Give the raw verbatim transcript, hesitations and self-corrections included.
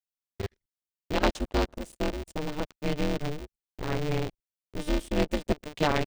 Ya çok haklısın, sana hak veriyorum. Yani uzun süredir de bu gerginlik